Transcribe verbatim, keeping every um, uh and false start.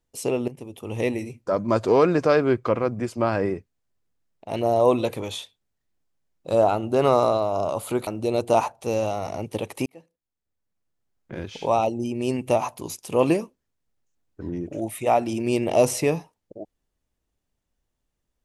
الأسئلة اللي انت بتقولها لي دي. طب ما تقول لي، طيب القارات دي اسمها ايه؟ انا اقول لك يا باشا. آه، عندنا افريقيا، عندنا تحت آه، انتاركتيكا، ماشي. وعلى اليمين تحت استراليا، جميل. وفي على اليمين اسيا،